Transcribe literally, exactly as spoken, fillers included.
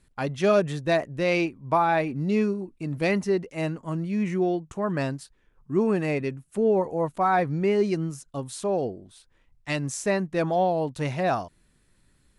I judge that they, by new, invented, and unusual torments, ruinated four or five millions of souls, and sent them all to hell.